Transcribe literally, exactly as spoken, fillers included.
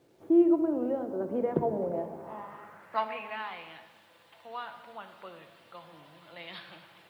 พี่ก็ไม่รู้เรื่องแต่พี่ได้ข้อมูลไงร้องเพลงได้ไงเพราะว่าพวกมันเปิดกระหูอะไรเงี้ย